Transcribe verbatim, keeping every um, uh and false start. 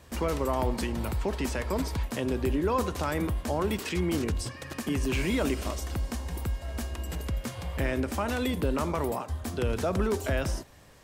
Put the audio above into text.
twelve rounds in forty seconds, and the reload time only three minutes. Is really fast. And finally the number one, the W S